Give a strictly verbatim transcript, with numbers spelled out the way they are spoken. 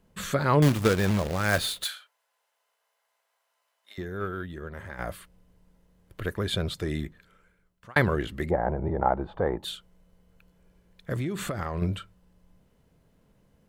found that in the last year, year and a half, particularly since the primaries began in the United States, have you found